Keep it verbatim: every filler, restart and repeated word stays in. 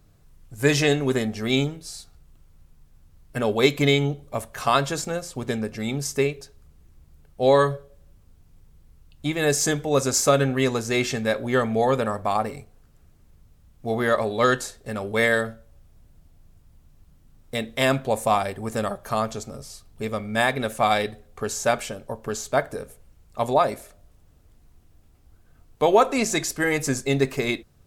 vision within dreams, an awakening of consciousness within the dream state, or even as simple as a sudden realization that we are more than our body, where we are alert and aware and amplified within our consciousness. We have a magnified perception or perspective of life. But what these experiences indicate